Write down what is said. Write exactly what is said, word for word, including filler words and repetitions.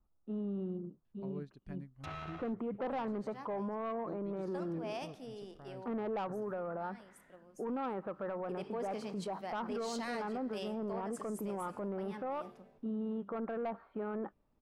y, y, y sentirte realmente cómodo en el, en el laburo, ¿verdad? Uno eso, pero bueno, si ya, si ya estás luego entrenando, entonces genial, continúa con eso. Y con relación